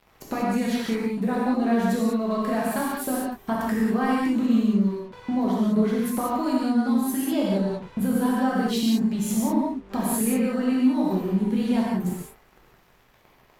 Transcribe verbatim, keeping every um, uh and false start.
С поддержкой драконорожденного красавца открывает Иблину. Можно бы жить спокойно, но следом за загадочным письмом последовали новые неприятности.